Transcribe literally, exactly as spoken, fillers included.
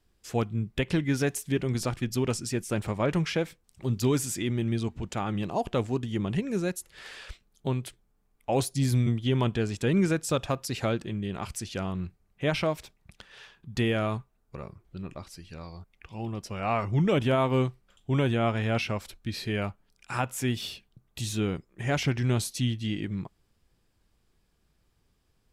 vor den Deckel gesetzt wird und gesagt wird, so, das ist jetzt dein Verwaltungschef. Und so ist es eben in Mesopotamien auch. Da wurde jemand hingesetzt und aus diesem jemand, der sich da hingesetzt hat, hat sich halt in den achtzig Jahren Herrschaft der, oder hundertachtzig Jahre, dreihundert Jahre, hundert Jahre, hundert Jahre Herrschaft bisher, hat sich diese Herrscherdynastie, die eben